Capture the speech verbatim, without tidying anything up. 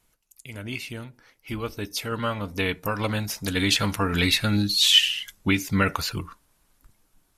In addition, he was the chairman of the Parliament's Delegation for Relations with Mercosur.